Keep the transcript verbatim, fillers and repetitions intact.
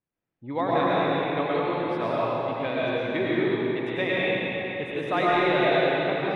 You are nothing, don't kill yourself, because if you do, it's fame. It's this idea that